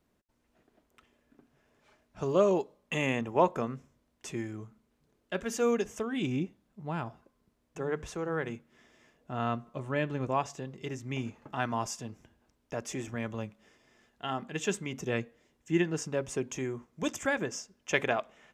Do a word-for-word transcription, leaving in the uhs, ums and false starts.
Hello and welcome to episode three, wow, third episode already, um, of Rambling with Austin. It is me, I'm Austin, that's who's rambling, um, and it's just me today. If you didn't listen to episode two with Travis, check it out.